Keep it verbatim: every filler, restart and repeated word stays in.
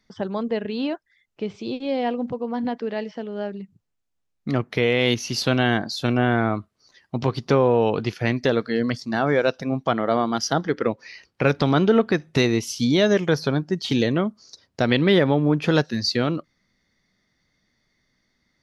salmón de río, que sí es algo un poco más natural y saludable. Ok, sí suena, suena un poquito diferente a lo que yo imaginaba y ahora tengo un panorama más amplio, pero retomando lo que te decía del restaurante chileno, también me llamó mucho la atención